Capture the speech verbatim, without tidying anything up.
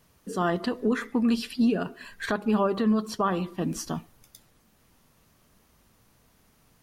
Seite ursprünglich vier, statt wie heute nur zwei Fenster.